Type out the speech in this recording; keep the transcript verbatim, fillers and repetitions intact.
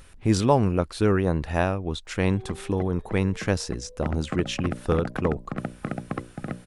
His long, luxuriant hair was trained to flow in quaint tresses down his richly furred cloak.